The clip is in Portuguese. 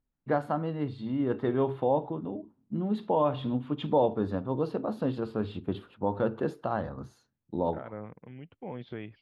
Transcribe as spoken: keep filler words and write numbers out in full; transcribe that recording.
gastar minha energia, ter meu foco no, no esporte, no futebol, por exemplo. Eu gostei bastante dessas dicas de futebol, quero testar elas logo. Cara, é muito bom isso aí.